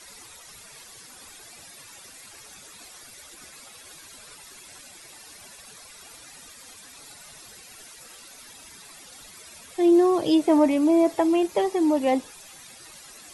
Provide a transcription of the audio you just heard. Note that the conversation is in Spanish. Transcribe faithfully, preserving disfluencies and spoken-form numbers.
Ay no, ¿y se murió inmediatamente o se murió al